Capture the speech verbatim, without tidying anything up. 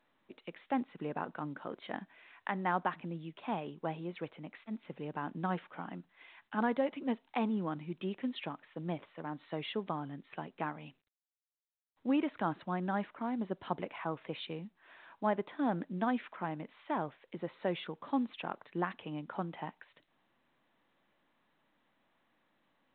extensively about gun culture, and now back in the U K, where he has written extensively about knife crime. And I don't think there's anyone who deconstructs the myths around social violence like Gary. We discuss why knife crime is a public health issue, why the term knife crime itself is a social construct lacking in context.